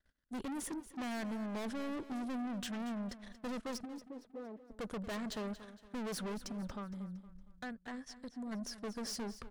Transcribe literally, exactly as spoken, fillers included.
The innocent man never even dreamed that it was not his wife but the badger who was waiting upon him, and asked at once for the soup